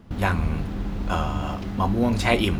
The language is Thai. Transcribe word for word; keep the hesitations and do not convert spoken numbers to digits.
อย่างมะม่วงแช่อิ่ม